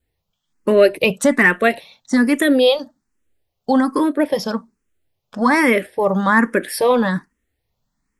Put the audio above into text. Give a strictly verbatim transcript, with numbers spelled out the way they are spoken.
o et- etcétera, pues, sino que también uno como profesor puede formar personas